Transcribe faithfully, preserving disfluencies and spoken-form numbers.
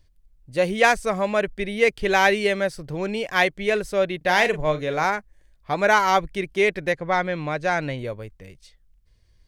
जहियासँ हमर प्रिय खिलाड़ी एम एस धोनी आईपीएलसँ रिटायर भऽ गेलाह, हमरा आब क्रिकेट देखबामे मजा नहि अबैत अछि।